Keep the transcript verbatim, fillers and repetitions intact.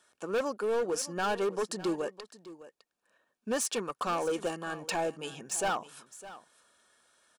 The little girl was not able to do it. Mister Macaulay then untied me himself.